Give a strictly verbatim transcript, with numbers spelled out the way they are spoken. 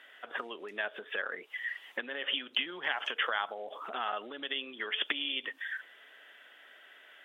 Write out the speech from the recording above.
absolutely necessary. And then if you do have to travel, uh, limiting your speed,